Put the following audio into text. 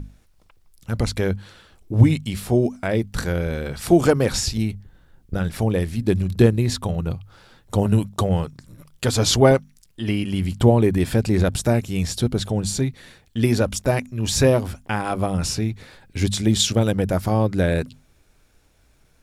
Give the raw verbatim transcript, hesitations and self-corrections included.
Hein, parce que, oui, il faut être... Euh, faut remercier, dans le fond, la vie de nous donner ce qu'on a. Qu'on nous, qu'on, que ce soit les, les victoires, les défaites, les obstacles et ainsi de suite, parce qu'on le sait, les obstacles nous servent à avancer. J'utilise souvent la métaphore de la,